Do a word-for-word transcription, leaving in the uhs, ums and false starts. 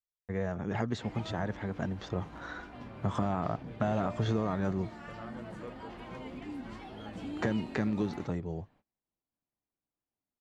حاجة ما بحبش، ما كنتش عارف حاجة في انمي بصراحة. أخ... لا لا، اخش ادور عليه على طول. كان عامل مسلسل كده برضه، كان عامل كام كام جزء طيب هو؟